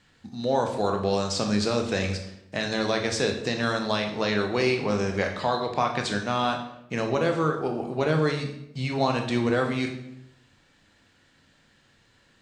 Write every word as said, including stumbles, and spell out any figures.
more affordable than some of these other things. And they're, like I said, thinner and light, lighter weight, whether they've got cargo pockets or not, you know, whatever, whatever you, you want to do, whatever you